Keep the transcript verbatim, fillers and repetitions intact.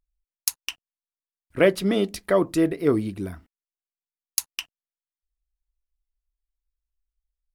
Rech mit ka oted e oyigla.